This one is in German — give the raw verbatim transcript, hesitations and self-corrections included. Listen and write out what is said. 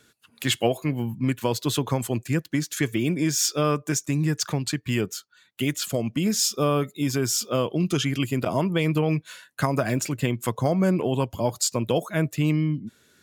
gesprochen, mit was du so konfrontiert bist. Für wen ist äh, das Ding jetzt konzipiert? Geht's vom bis? Äh, ist es äh, unterschiedlich in der Anwendung? Kann der Einzelkämpfer kommen oder braucht es dann doch ein Team?